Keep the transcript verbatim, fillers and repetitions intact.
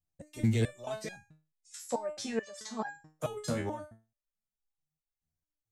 Can you get it locked in? For a period of time. Oh, tell me more.